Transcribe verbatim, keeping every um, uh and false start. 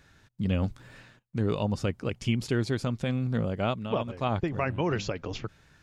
you know, they're almost like like Teamsters or something. They're like, oh, I'm not well, on the they, clock. They ride motorcycles for